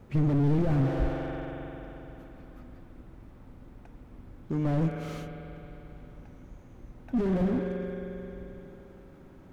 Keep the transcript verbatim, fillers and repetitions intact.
พิมพ์กันรู้หรือยังรู้ไหมเรื่องนั้น